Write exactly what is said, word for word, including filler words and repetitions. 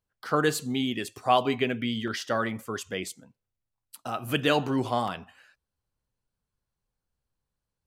Curtis Mead is probably going to be your starting first baseman. Uh, Vidal Brujan.